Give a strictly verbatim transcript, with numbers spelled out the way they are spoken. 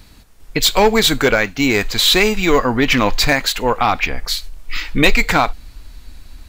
It's always a good idea to save your original text or objects. Make a copy